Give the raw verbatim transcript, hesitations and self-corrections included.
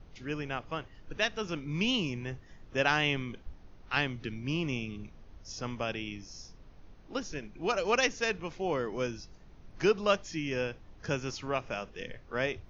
It's really not fun. But that doesn't mean that I am I am demeaning somebody's. Listen, what what I said before was good luck to you because it's rough out there, right?